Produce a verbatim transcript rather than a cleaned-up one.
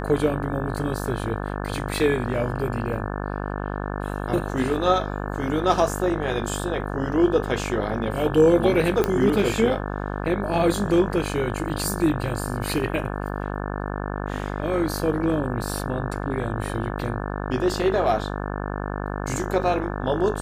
kocaman bir mamutu nasıl taşıyor? Küçük bir şey de değil, yavru da değil yani. yani kuyruğuna kuyruğuna hastayım yani. Düşünsene kuyruğu da taşıyor. Hani ya doğru doğru hem kuyruğu, kuyruğu taşıyor, taşıyor hem ağacın dalı taşıyor. Çünkü ikisi de imkansız bir şey yani. Ama sorgulamamış. Mantıklı gelmiş çocukken. Bir de şey de var. Cücük kadar mamut